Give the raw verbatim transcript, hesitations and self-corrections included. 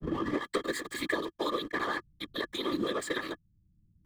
Un movimiento certificado oro en Canadá y platino en Nueva Zelanda.